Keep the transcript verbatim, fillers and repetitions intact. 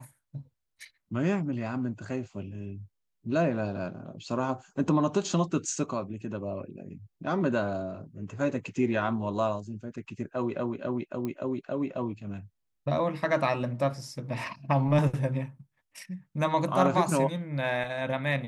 ما يعمل يا عم، انت خايف ولا ايه؟ لا لا لا لا، بصراحة انت ما نطيتش نطة الثقة قبل كده بقى ولا ايه يا عم؟ ده ده انت فايتك كتير يا عم، والله العظيم فايتك كتير قوي قوي قوي قوي قوي قوي قوي كمان. ده أول حاجة اتعلمتها في السباحة عامة يعني. لما كنت على أربع فكرة هو سنين آه، رماني